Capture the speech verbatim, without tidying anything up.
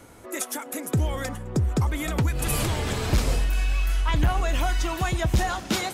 This trap thing's boring. I'll be in a whip just snoring. I know it hurt you when you felt this.